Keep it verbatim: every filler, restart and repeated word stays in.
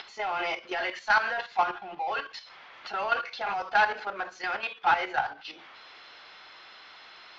di Alexander von Humboldt, Troll chiamò tali formazioni paesaggi.